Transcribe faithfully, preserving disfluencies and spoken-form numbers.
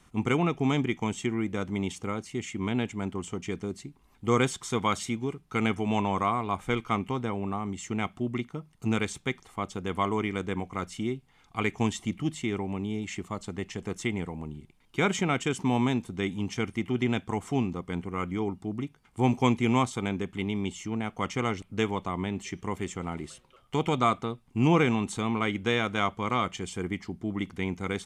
Împreună cu membrii Consiliului de Administrație și managementul societății, doresc să vă asigur că ne vom onora, la fel ca întotdeauna, misiunea publică, în respect față de valorile democrației, ale Constituției României și față de cetățenii României. Chiar și în acest moment de incertitudine profundă pentru radioul public, vom continua să ne îndeplinim misiunea cu același devotament și profesionalism. Totodată, nu renunțăm la ideea de a apăra acest serviciu public de interes